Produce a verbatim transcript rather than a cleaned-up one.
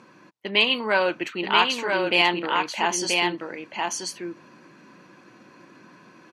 The main road between Oxford and Banbury passes through passes through